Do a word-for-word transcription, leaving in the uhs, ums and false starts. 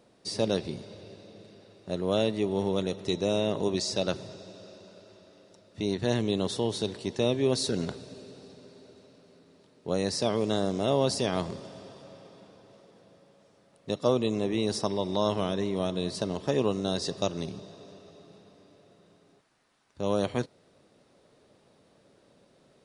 السلف، الواجب هو الاقتداء بالسلف في فهم نصوص الكتاب والسنة، ويسعنا ما وسعهم، لقول النبي صلى الله عليه وعلى وسلم: خير الناس قرني. فهو يحث